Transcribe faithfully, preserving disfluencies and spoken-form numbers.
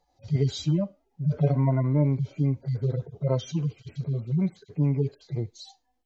Creació de permanentment de finca de recuperació d'ofici dels béns que tingui adscrits.